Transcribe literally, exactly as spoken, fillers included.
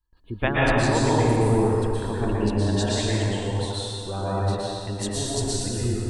He bounds slowly forward to accompany his master's horse, rides, and sports with the